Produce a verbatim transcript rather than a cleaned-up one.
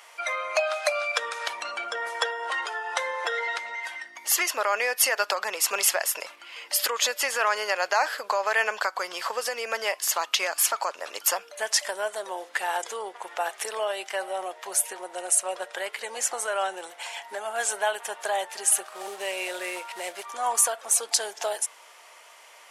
Svi smo ronioci, a da toga nismo ni svesni. Stručnjaci za ronjenja na dah govore nam kako je njihovo zanimanje svačija svakodnevnica. Znači, kad odemo u kadu, u kupatilo i kad ono pustimo da nas voda prekrije, mi smo zaronili. Nema veze da li to traje tri sekunde ili nebitno, u svakom slučaju to je...